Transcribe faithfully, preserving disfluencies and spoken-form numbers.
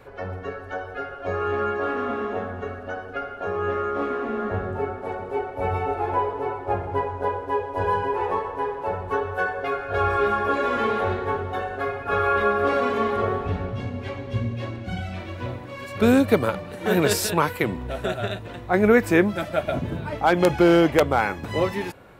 Burger man. I'm going to smack him. I'm going to hit him. I'm a burger man. What would you just